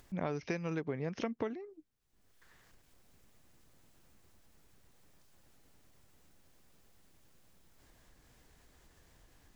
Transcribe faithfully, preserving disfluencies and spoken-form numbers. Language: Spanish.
¿A ustedes no le ponían trampolín?